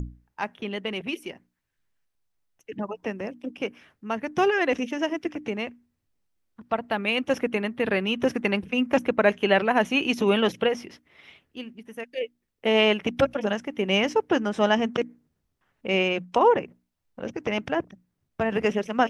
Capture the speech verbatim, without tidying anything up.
¿A quién les beneficia? Si no hago entender, porque más que todo le beneficia a esa gente que tiene apartamentos, que tienen terrenitos, que tienen fincas, que para alquilarlas así y suben los precios. Y y usted sabe que eh, el tipo de personas que tiene eso, pues no son la gente eh, pobre, son los que tienen plata para enriquecerse más.